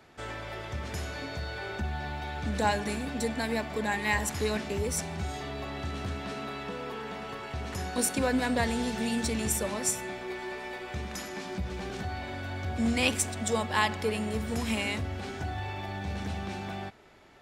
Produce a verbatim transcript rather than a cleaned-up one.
डाल दें जितना भी आपको डालना है एज पर योर टेस्ट। उसके बाद में हम डालेंगे ग्रीन चिली सॉस। नेक्स्ट जो आप ऐड करेंगे वो है